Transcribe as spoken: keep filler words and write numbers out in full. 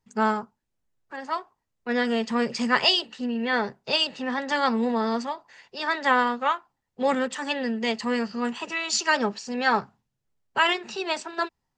아 그래서 만약에 저희 제가 A팀이면 A팀에 환자가 너무 많아서 이 환자가 뭐를 요청했는데 저희가 그걸 해줄 시간이 없으면 다른 팀의 상담